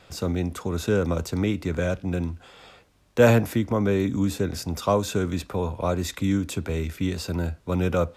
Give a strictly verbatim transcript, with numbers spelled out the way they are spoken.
som introducerede mig til medieverdenen, da han fik mig med i udsendelsen Travservice på Radio Skive tilbage i firserne, hvor netop